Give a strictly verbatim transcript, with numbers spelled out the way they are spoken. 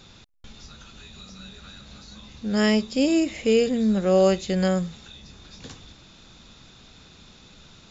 найди фильм родина